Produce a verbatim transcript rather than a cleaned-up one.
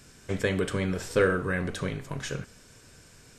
Same thing between the third ran between function.